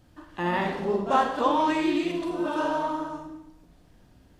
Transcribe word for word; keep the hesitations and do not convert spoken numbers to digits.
Un gros bâton il y trouva,